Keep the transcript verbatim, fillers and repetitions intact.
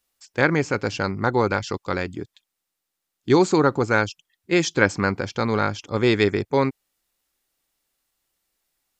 Természetesen megoldásokkal együtt. Jó szórakozást és stresszmentes tanulást a double-u double-u double-u pont